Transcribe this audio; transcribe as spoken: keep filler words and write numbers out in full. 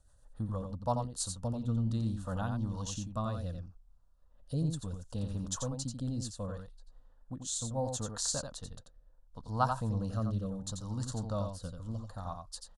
who wrote the Bonnets of Bonnie Dundee for an annual issued by him. Ainsworth gave him twenty guineas for it, which Sir Walter accepted, but laughingly handed over to the little daughter of Lockhart